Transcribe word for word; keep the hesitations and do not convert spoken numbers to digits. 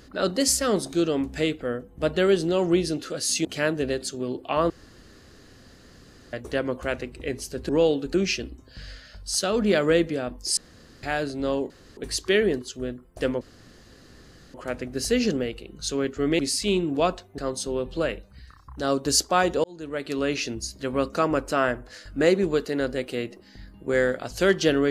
Now this sounds good on paper, but there is no reason to assume candidates will honor a democratic institution. Saudi Arabia has no experience with democratic decision making, so it remains to be seen what the council will play. Now, despite all the regulations, there will come a time, maybe within a decade, where a third generation